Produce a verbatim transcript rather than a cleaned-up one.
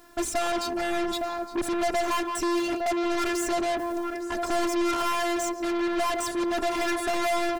Massage lounge with another hot tea and water setup. I close my eyes and relax for another half hour.